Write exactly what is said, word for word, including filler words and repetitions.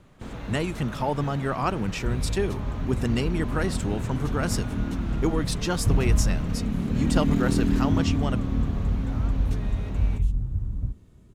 Now you can call them on your auto insurance too, with the Name Your Price tool from Progressive. It works just the way it sounds. You tell Progressive how much you want to